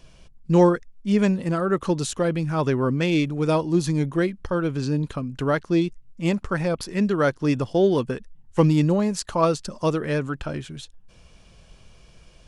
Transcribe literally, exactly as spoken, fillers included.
nor even an article describing how they were made without losing a great part of his income directly and perhaps indirectly the whole of it from the annoyance caused to other advertisers.